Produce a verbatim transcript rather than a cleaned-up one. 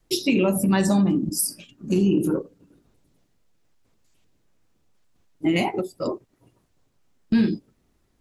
Estilo, assim, mais ou menos, de livro. É, gostou? Hum.